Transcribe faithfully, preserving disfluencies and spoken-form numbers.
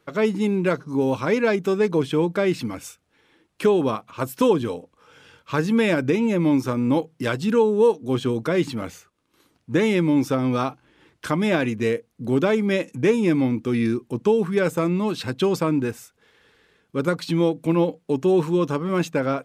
社会人落語をハイライトでご紹介します。今日は初登場、はじめや伝右衛門さんのやじろうをご紹介します。伝右衛門さんは亀有でご代目伝右衛門というお豆腐屋さんの社長さんです。私もこのお豆腐を食べましたが、